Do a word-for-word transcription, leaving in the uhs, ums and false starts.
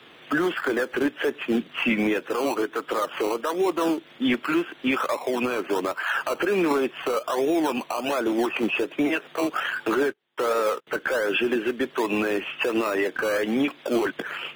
плюс каля тридцаці метраў, гэта траса вадаводаў і плюс іх ахоўная зона. Атрымліваецца агулам амаль восемьдесят метраў, гэта такая железобетонная сцяна, якая ніколі